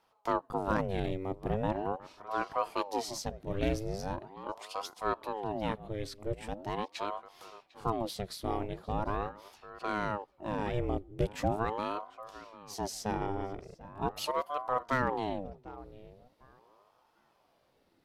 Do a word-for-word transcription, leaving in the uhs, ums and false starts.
тълкования има, примерно. Някои фетиши са полезни за обществото, но някои изключват, да речем, хомосексуални хора. А, а, има бичуване с а, абсолютно брутални